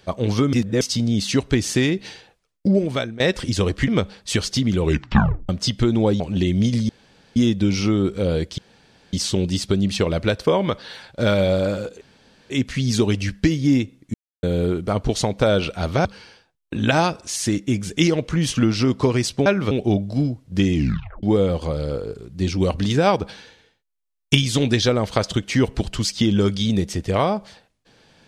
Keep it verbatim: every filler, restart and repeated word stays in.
bah, on veut mettre Destiny sur P C, où on va le mettre? Ils auraient pu le mettre sur Steam, il aurait un petit peu noyé les milliers de jeux euh, qui, qui sont disponibles sur la plateforme. Euh, et puis ils auraient dû payer euh, un pourcentage à Valve. Là, c'est ex- et en plus le jeu correspond au goût des joueurs, euh, des joueurs Blizzard. Et ils ont déjà l'infrastructure pour tout ce qui est login, et cetera.